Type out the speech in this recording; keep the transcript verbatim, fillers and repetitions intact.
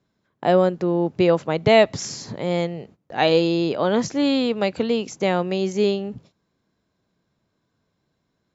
I want to pay off my debts. And I honestly, my colleagues, they're amazing.